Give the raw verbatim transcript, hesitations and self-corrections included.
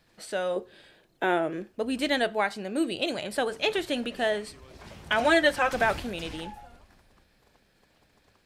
So, um, but we did end up watching the movie anyway. And so it's interesting because I wanted to talk about Community.